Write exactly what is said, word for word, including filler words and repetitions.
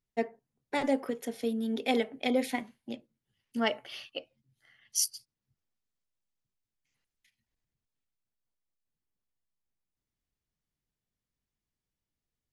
Dak pas Dakota Fanning, Elle Elephant. Yeah. Ouais. Et-